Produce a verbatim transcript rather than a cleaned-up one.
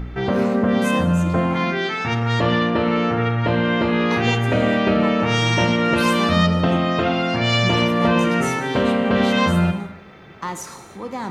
از خودم